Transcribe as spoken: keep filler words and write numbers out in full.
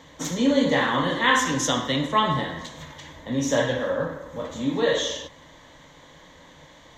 kneeling down and asking something from him. And he said to her, "What do you wish?"